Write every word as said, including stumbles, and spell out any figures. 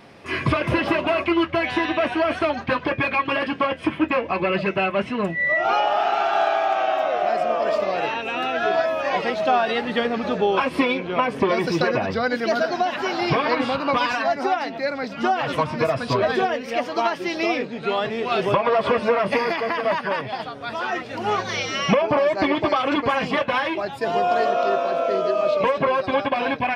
Só que você chegou aqui no tanque cheio de vacilação. Tentou pegar a mulher de dó e se fudeu. Agora já dá vacilão. Mais uma pra história. Essa história do Johnny é muito boa. Assim, mas essa história do Johnny, ele manda... Ele manda uma vacilação no round inteiro, mas... Johnny, considerações. Johnny, esqueceu do vacilinho. Vamos às considerações, considerações. Mão pro outro, muito barulho para Jedi. Pode ser bom pra ele, porque ele pode perder uma chance. Mão pro outro, muito barulho para...